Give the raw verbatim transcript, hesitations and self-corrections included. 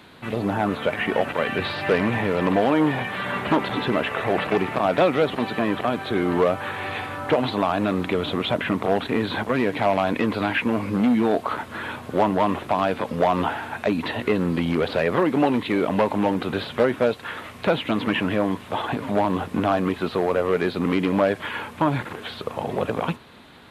Doesn't hands to actually operate this thing here in the morning. Not too much Colt forty-five. That address, once again, if you'd like to uh, drop us a line and give us a reception report, is Radio Caroline International, New York, one one five one eight in the U S A. A very good morning to you and welcome along to this very first test transmission here on five one nine meters or whatever it is in the medium wave. Five, or whatever. I